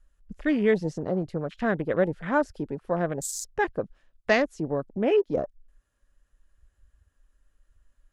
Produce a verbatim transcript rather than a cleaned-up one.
Three years isn't any too much time to get ready for housekeeping before having a speck of fancy work made yet.